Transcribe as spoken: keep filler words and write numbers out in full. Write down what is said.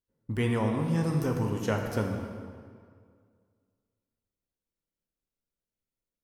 Beni onun yanında bulacaktın.